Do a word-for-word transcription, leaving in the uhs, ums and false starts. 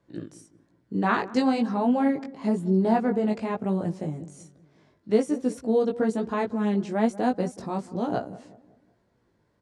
Not doing homework has never been a capital offense. This is the school to prison pipeline dressed up as tough love.